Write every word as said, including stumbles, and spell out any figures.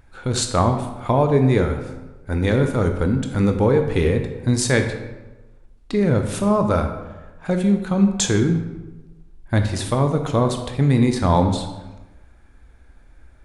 her staff hard in the earth. And the earth opened, and the boy appeared, and said, "Dear father, have you come too?" And his father clasped him in his arms,